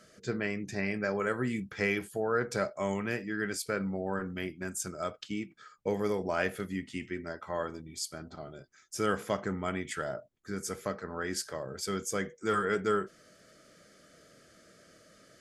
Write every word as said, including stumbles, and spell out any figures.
to maintain, that whatever you pay for it to own it, you're going to spend more in maintenance and upkeep over the life of you keeping that car than you spent on it. So they're a fucking money trap because it's a fucking race car. So it's like they're they're